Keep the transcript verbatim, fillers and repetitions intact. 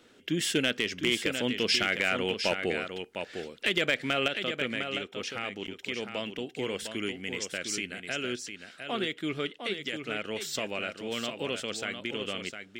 Tűzszünet és béke fontosságáról papolt. Egyebek mellett a tömeggyilkos háborút kirobbantó orosz külügyminiszter színe előtt, anélkül, hogy egyetlen rossz szava lett volna Oroszország birodalmi